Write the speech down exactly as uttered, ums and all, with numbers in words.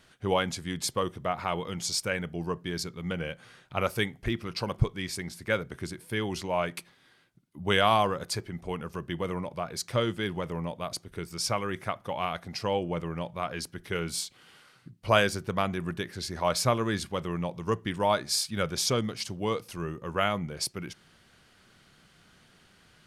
who I interviewed spoke about how unsustainable rugby is at the minute. And I think people are trying to put these things together because it feels like we are at a tipping point of rugby, whether or not that is COVID, whether or not that's because the salary cap got out of control, whether or not that is because players are demanding ridiculously high salaries, whether or not the rugby rights, you know, there's so much to work through around this, but it's